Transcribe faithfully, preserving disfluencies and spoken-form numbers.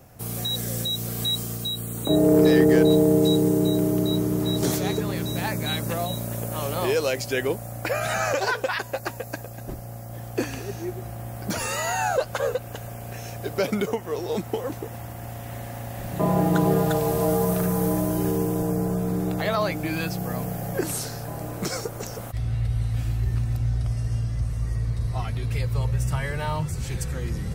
Yeah, you're good. He's acting like a fat guy, bro. I don't know. He likes jiggle. It bend over a little more. I gotta like do this, bro. Oh, dude can't fill up his tire now. This shit's crazy.